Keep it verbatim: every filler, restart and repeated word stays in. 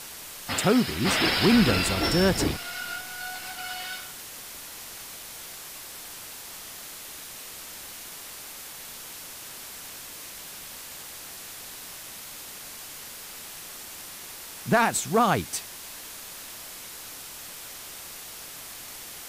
Toby's windows are dirty. That's right.